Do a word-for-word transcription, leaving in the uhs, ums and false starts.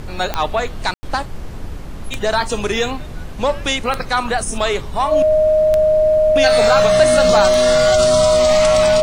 នៅអ្វីកាន់តែតារាចម្រៀងមកពីផលិតកម្មរស្មីហងមានកម្លាំងបន្តិចសិនបាទ